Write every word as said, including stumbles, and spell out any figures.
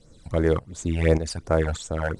paljon C N N:ssä tai jossain